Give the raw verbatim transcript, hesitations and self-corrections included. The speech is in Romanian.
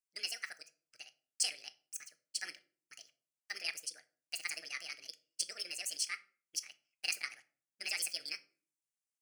Dumnezeu a făcut putere, cerurile, spațiu și pământul, materie. Pământul era pustiu și gol. Peste fața dâmbului de apă era întuneric și Duhul lui Dumnezeu se mișca, mișcare, pe deasupra apelor. Dumnezeu a zis să fie lumină